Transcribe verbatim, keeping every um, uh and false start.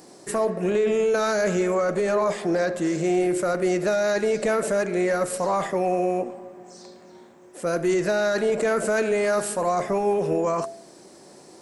بفضل الله وبرحمته فبذلك فليفرحوا فبذلك فليفرحوا هو